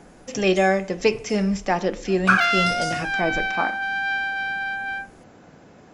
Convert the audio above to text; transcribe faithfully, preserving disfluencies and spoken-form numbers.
Later, the victim started feeling pain in her private part.